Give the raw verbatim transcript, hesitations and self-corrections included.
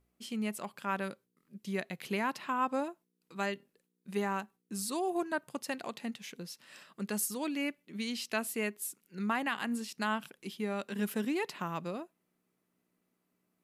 ich ihn jetzt auch gerade dir erklärt habe, weil wer so hundert Prozent authentisch ist und das so lebt, wie ich das jetzt meiner Ansicht nach hier referiert habe,